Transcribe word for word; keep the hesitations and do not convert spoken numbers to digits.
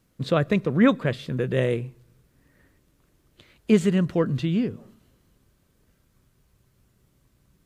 And so I think the real question today, is it important to you?